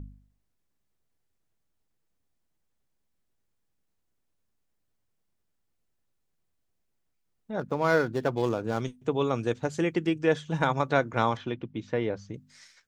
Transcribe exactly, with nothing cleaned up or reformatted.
হ্যাঁ, তোমার যেটা বললা যে আমি তো বললাম যে ফ্যাসিলিটি দিক দিয়ে আসলে আমরা গ্রাম আসলে একটু পিছাই আছি।